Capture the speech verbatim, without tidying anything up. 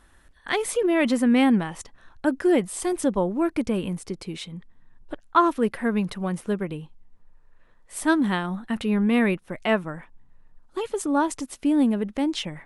I see marriage as a man must, a good, sensible, workaday institution, but awfully curbing to one's liberty. Somehow, after you're married forever, life has lost its feeling of adventure.